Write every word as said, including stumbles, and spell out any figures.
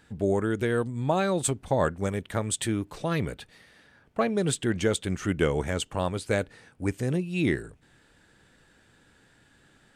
border, they're miles apart when it comes to climate. Prime Minister Justin Trudeau has promised that within a year,